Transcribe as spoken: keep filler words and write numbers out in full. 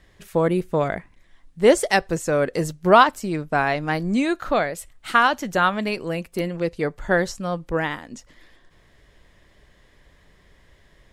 forty-four. This episode is brought to you by my new course, How to Dominate LinkedIn with Your Personal Brand.